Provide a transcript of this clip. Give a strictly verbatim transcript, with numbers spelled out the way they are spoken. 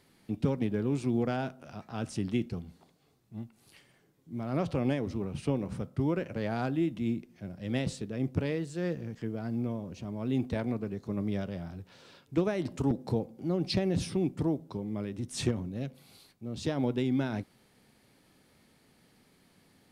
dintorni dell'usura alzi il dito. Ma la nostra non è usura, sono fatture reali di, eh, emesse da imprese eh, che vanno, diciamo, all'interno dell'economia reale. Dov'è il trucco? Non c'è nessun trucco, maledizione, non siamo dei maghi.